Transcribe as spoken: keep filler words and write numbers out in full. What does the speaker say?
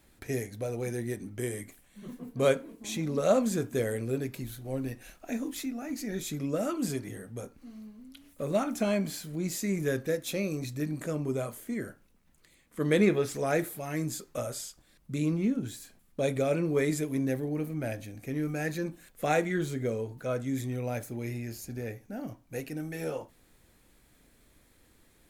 pigs. By the way, they're getting big. But she loves it there. And Linda keeps warning, I hope she likes it here. She loves it here. But a lot of times we see that that change didn't come without fear. For many of us, life finds us being used by God in ways that we never would have imagined. Can you imagine five years ago, God using your life the way he is today? No, making a meal.